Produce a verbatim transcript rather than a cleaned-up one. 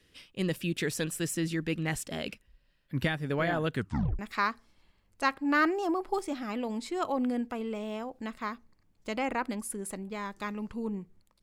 in the future, since this is your big nest egg. And Kathy, the way yeah. I look at นะคะจากนั้นเนี่ยเมื่อผู้เสียหายหลงเชื่อโอนเงินไปแล้วนะคะจะได้รับหนังสือสัญญาการลงทุน